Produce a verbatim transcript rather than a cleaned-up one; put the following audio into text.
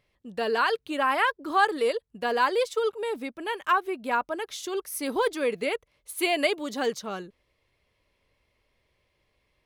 दलाल किरायाक घर लेल दलाली शुल्कमे विपणन आ विज्ञापनक शुल्क सेहो जोड़ि देत से नहि बूझल छल।